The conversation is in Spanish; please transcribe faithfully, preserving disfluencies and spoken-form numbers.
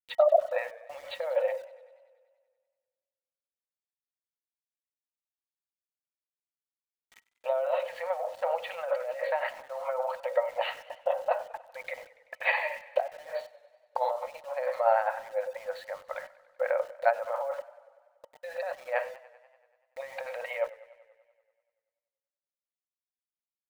Muy chévere. La verdad es que sí me gusta mucho la naturaleza, no me gusta caminar. Así que tal vez con amigos es más divertido siempre, pero a lo mejor intentaría, lo intentaría.